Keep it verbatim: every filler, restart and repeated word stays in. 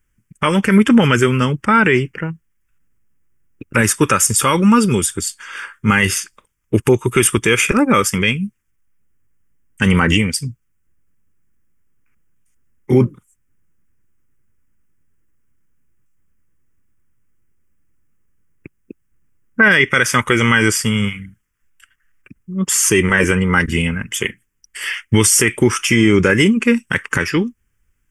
Falam que é muito bom, mas eu não parei pra, pra escutar, assim, só algumas músicas. Mas o pouco que eu escutei eu achei legal, assim, bem animadinho, assim. O, é, e parece uma coisa mais assim, não sei, mais animadinha, né? Não sei. Você curtiu da Lineker, a Caju?